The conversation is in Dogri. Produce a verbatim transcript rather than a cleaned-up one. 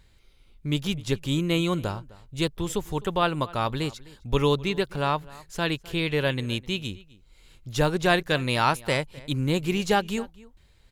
मिगी जकीन नेईं होंदा जे तुस फुटबाल मकाबले च बरोधी दे खलाफ साढ़ी खेढ रणनीति गी जग जाह्‌र करने आस्तै इन्ने गिरी जाह्‌गेओ।